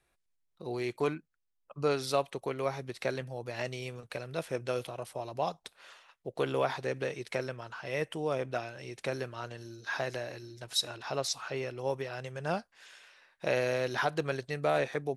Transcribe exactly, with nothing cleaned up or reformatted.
وكل بالظبط كل واحد بيتكلم هو بيعاني ايه من الكلام ده، فيبدأوا يتعرفوا على بعض. وكل واحد هيبدأ يتكلم عن حياته، هيبدأ يتكلم عن الحالة النفسية، الحالة الصحية اللي هو بيعاني منها. أه لحد ما الاتنين بقى يحبوا